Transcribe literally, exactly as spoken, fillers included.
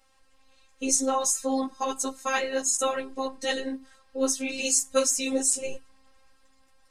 His last film, Heart of Fire, starring Bob Dylan, was released posthumously.